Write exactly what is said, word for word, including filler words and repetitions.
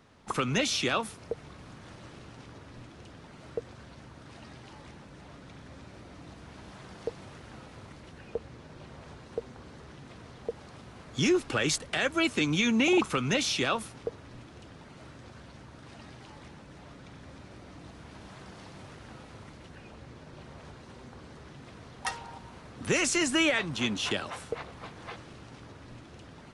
From this shelf? You've placed everything you need from this shelf. This is the engine shelf.